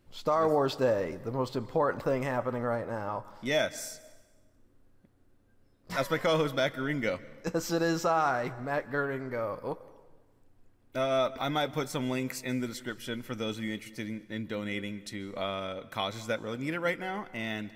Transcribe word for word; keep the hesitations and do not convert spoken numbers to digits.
Star Wars Day, the most important thing happening right now. Yes. That's my co-host, Matt Garingo. Yes, it is I, Matt Garingo. Uh, I might put some links in the description for those of you interested in, in donating to uh, causes that really need it right now. And